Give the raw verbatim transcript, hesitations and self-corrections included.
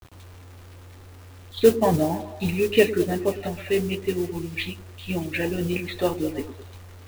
Cependant, il y eut quelques importants faits météorologiques qui ont jalonné l'histoire de Ré.